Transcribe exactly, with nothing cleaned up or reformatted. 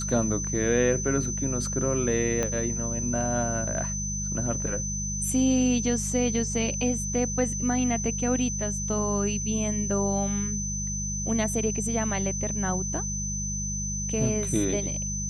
buscando qué ver, pero eso que uno scrollea y no ve nada, ah, es una jartera. Sí, yo sé, yo sé. Este, pues imagínate que ahorita estoy viendo mm, una serie que se llama El Eternauta, que Ok, es de,